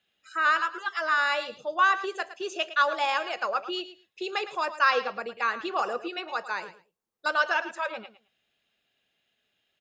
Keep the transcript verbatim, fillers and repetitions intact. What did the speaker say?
คะรับเรื่องอะไรเพราะว่าพี่จะพี่เช็คเอาท์แล้วเนี่ยแต่ว่าพี่พี่ไม่พอใจกับบริการพี่บอกเลยว่าพี่ไม่พอใจแล้วน้องจะรับผิดชอบยังไง